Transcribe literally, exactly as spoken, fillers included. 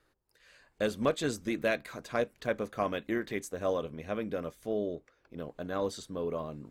As much as the, that type type of comment irritates the hell out of me, having done a full, you know, analysis mode on